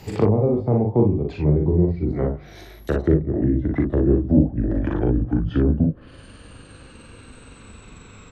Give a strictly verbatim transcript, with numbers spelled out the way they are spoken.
Wprowadza do samochodu zatrzymanego mężczyznę. Następne ujęcie przedstawia dwóch nieumówionych policjantów.